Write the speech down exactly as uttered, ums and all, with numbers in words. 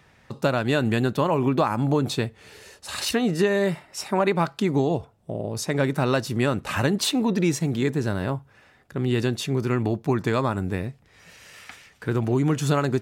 었다라면 몇 년 동안 얼굴도 안 본 채 사실은 이제 생활이 바뀌고 어, 생각이 달라지면 다른 친구들이 생기게 되잖아요. 그러면 예전 친구들을 못 볼 때가 많은데 그래도 모임을 주선하는 그